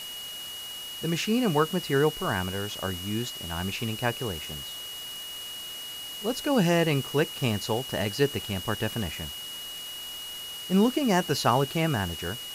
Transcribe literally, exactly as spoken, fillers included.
The machine and work material parameters are used in iMachining calculations. Let's go ahead and click Cancel to exit the CAM part definition. In looking at the SolidCAM Manager,